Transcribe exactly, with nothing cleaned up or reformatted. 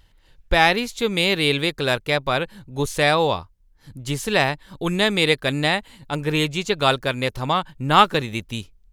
Paris च में railway क्लर्कै पर गुस्सै होआ जिसलै उ'न्नै मेरे कन्नै अंग्रेजी च गल्ल करने थमां नांह् करी दित्ती।